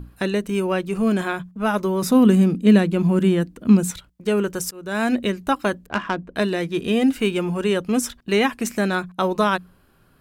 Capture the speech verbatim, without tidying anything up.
التي يواجهونها بعد وصولهم إلى جمهورية مصر. جولة السودان التقت أحد اللاجئين في جمهورية مصر ليعكس لنا أوضاع